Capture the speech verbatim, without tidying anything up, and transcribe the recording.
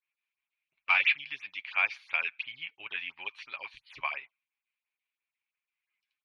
Beispiele sind die Kreiszahl Pi oder die Wurzel aus zwei.